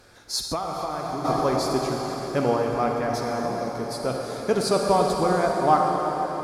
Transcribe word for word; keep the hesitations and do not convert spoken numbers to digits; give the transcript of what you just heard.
Spotify, Google Play, Stitcher, M O A Podcasting, all that good stuff. Hit us up on Twitter at Block